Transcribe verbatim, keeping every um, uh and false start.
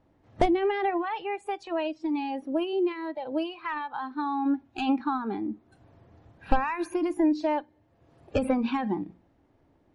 But no matter what your situation is, we know that we have a home in common. For our citizenship is in heaven.